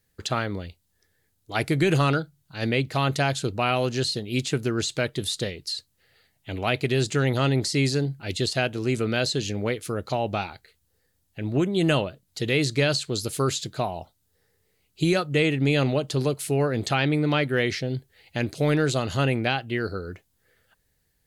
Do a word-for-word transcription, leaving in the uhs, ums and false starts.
timely. Like a good hunter, I made contacts with biologists in each of the respective states. And like it is during hunting season, I just had to leave a message and wait for a call back. And wouldn't you know it, today's guest was the first to call. He updated me on what to look for in timing the migration and pointers on hunting that deer herd.